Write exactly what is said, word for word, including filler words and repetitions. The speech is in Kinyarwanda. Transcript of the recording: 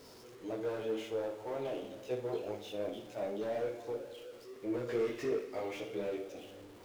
Amagaju ashobora kubona igitego umukino ugitangira ariko ntibakahite abasha penaliti.